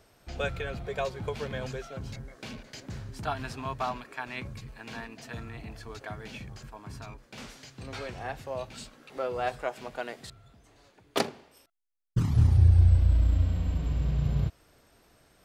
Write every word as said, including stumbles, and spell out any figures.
Working as Big Al's Recovery, my own business. Starting as a mobile mechanic and then turning it into a garage for myself. I'm going Air Force, well, aircraft mechanics.